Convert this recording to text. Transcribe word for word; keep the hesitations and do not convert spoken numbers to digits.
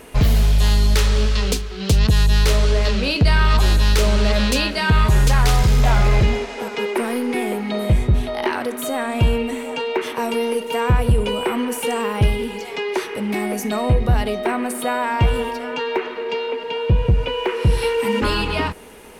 Don't let me down, don't let me down, down, down. Running out of time, I really thought you were on my side, but now there's nobody by my side. I need ya,